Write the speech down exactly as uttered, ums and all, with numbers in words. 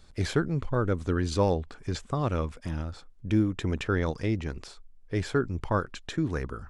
A certain part of the result is thought of as due to material agents, a certain part to labor.